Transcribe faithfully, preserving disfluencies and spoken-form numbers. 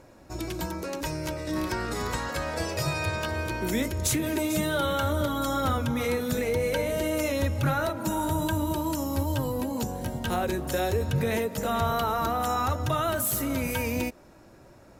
विछड़िया मिले प्रभु हर दर कहता बासी।